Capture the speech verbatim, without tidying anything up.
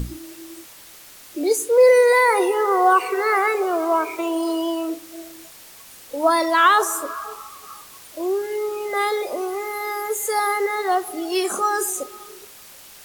بسم الله الرحمن الرحيم والعصر إن الإنسان لفي خسر